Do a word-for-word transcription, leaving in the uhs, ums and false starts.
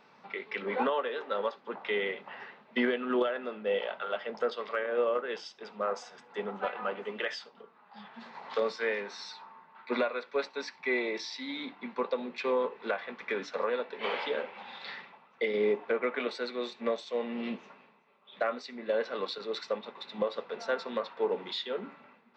que, que lo ignores, nada más porque vive en un lugar en donde a la gente a su alrededor es, es más, tiene un mayor ingreso, ¿no? Entonces, pues la respuesta es que sí importa mucho la gente que desarrolla la tecnología, eh, pero creo que los sesgos no son tan similares a los sesgos que estamos acostumbrados a pensar, son más por omisión.